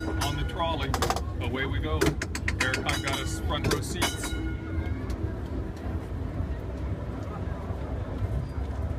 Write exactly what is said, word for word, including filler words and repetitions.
on the trolley. Away we go. Aircon got us front row seats.